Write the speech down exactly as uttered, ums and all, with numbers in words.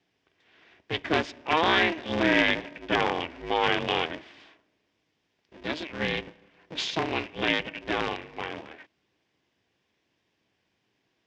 Because I laid down my life. It doesn't read, someone laid down my life.